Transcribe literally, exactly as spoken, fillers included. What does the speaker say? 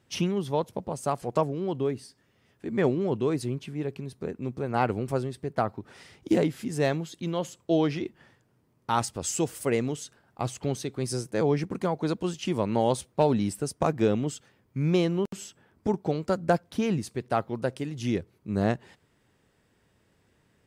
tinha os votos para passar, faltava um ou dois. Falei, meu, um ou dois, a gente vira aqui no plenário, vamos fazer um espetáculo. E aí fizemos, e nós hoje, aspas, sofremos as consequências até hoje, porque é uma coisa positiva. Nós, paulistas, pagamos menos por conta daquele espetáculo, daquele dia, né?